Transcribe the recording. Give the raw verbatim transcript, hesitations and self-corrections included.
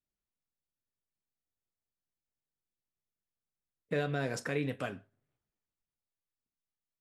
Queda Madagascar y Nepal.